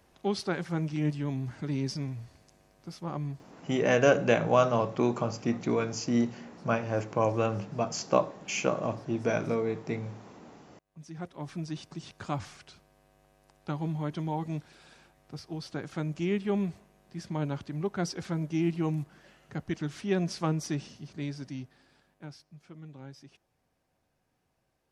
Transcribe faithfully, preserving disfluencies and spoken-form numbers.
Osterevangelium lesen. Das war am He added that one or two constituency might have problems, but stopped short of evaluating. Und sie hat offensichtlich Kraft. Darum heute Morgen das Osterevangelium, diesmal nach dem Lukasevangelium, Kapitel vierundzwanzig. Ich lese die ersten fünfunddreißig